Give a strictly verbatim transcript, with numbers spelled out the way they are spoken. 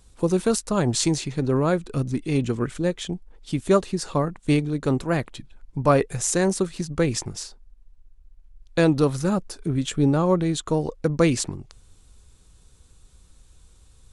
For the first time since he had arrived at the age of reflection, he felt his heart vaguely contracted by a sense of his baseness, and of that which we nowadays call abasement.